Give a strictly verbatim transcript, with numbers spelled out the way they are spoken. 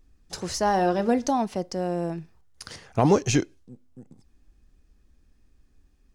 Je trouve ça euh, révoltant, en fait. Euh... Alors moi, je...